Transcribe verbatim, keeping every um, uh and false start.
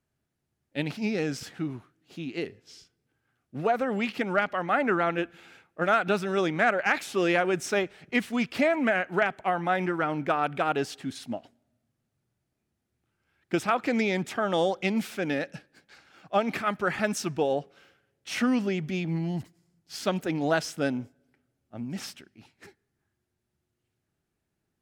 And he is who he is. Whether we can wrap our mind around it or not doesn't really matter. Actually, I would say if we can ma- wrap our mind around God, God is too small. Because how can the eternal, infinite, incomprehensible truly be m- something less than a mystery?